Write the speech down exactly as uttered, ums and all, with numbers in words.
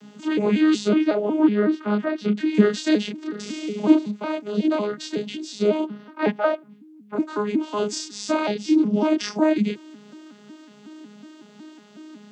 Four years of fellow years, contracts into your extension for one point five million dollars extension. So I thought recurring funds size, you would want to try to get